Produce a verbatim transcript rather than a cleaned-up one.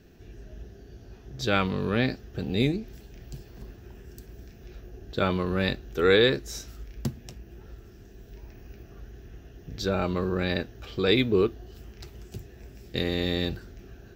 Ja Morant Panini. Ja Morant Threads. Ja Morant Playbook. And